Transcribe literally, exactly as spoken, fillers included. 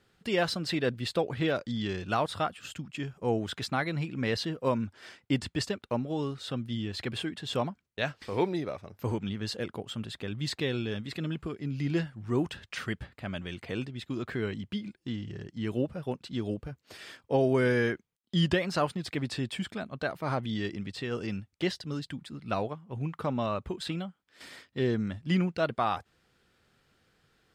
Det er sådan set, at vi står her i Louds radiostudie og skal snakke en hel masse om et bestemt område, som vi skal besøge til sommer. Ja, forhåbentlig i hvert fald. Forhåbentlig, hvis alt går, som det skal. Vi skal, vi skal nemlig på en lille roadtrip, kan man vel kalde det. Vi skal ud og køre i bil i, i Europa, rundt i Europa. Og øh, i dagens afsnit skal vi til Tyskland, og derfor har vi inviteret en gæst med i studiet, Laura, og hun kommer på senere. Øhm, lige nu der er det bare